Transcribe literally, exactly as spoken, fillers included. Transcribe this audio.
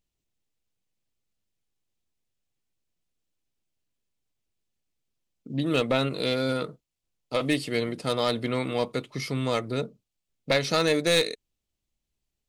Bilmiyorum ben e, tabii ki benim bir tane albino muhabbet kuşum vardı. Ben şu an evde